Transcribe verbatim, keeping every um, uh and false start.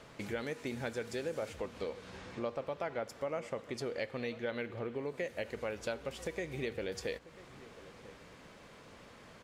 এই গ্রামে তিন হাজার জেলে বাস করত। লতাপাতা গাছপালা সবকিছু এখন এই গ্রামের ঘরগুলোকে একেবারে চারপাশ থেকে ঘিরে ফেলেছে।